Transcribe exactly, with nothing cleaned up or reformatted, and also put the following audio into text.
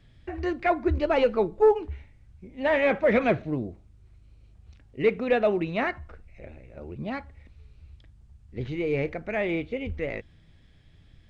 del cau que en davall a qualcun, la posa més flu. Le cura d'Aurignac, Aurignac, le si deia que per allà,